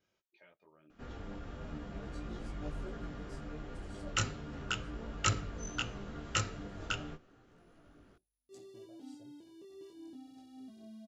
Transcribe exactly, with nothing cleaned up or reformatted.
Catherine.